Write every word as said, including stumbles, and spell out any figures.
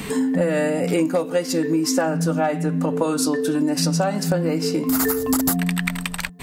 uh, in cooperation with me, started to write a proposal to the National Science Foundation.